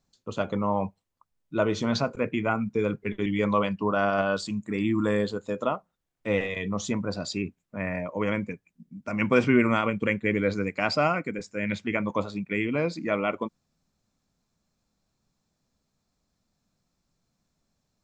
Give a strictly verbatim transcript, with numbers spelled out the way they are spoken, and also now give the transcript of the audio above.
O sea, que no... La visión esa trepidante del periodo viviendo aventuras increíbles, etcétera, eh, no siempre es así. Eh, obviamente, también puedes vivir una aventura increíble desde casa, que te estén explicando cosas increíbles y hablar con